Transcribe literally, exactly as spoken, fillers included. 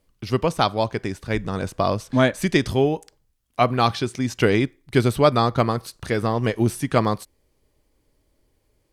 je veux pas savoir que t'es straight dans l'espace. Ouais. Si t'es trop obnoxiously straight, que ce soit dans comment tu te présentes, mais aussi comment tu